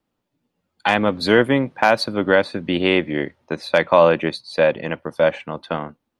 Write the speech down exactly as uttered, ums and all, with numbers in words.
"I am observing passive-aggressive behavior," the psychologist said in a professional tone.